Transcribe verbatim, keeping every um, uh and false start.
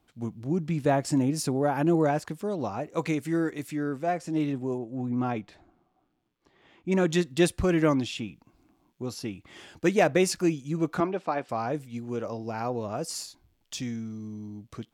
w- would be vaccinated. So we're, I know we're asking for a lot. Okay, if you're if you're vaccinated, we'll, we might, you know, just just put it on the sheet. We'll see. But yeah, basically, you would come to five five. You would allow us to put